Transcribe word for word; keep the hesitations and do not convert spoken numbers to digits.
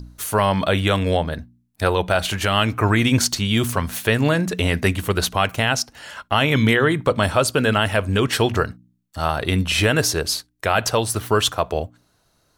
from a young woman. Hello, Pastor John. Greetings to you from Finland, and thank you for this podcast. I am married, but my husband and I have no children. Uh, in Genesis, God tells the first couple